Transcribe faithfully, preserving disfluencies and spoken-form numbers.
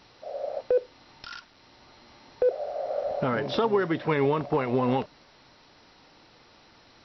All right, somewhere between one point one one.